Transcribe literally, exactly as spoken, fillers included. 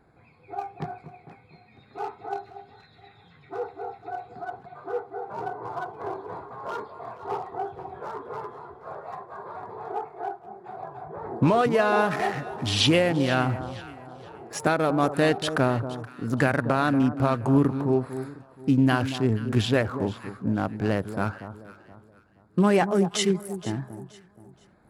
Moja ziemia, stara mateczka z garbami pagórków i naszych grzechów na plecach. Moja ojczyzna,